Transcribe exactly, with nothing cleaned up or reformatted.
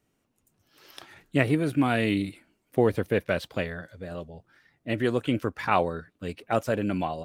Yeah, he was my fourth or fifth best player available. And if you're looking for power, like outside of Namala